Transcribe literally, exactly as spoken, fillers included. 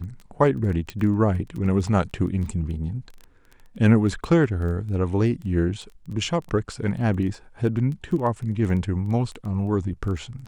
quite ready to do right when it was not too inconvenient, and it was clear to her that of late years bishoprics and abbeys had been too often given to most unworthy persons.